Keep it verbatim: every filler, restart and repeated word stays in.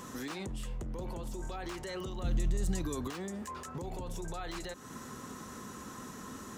Revenge. Broke on two bodies that look like did this nigga green. Broke on two bodies that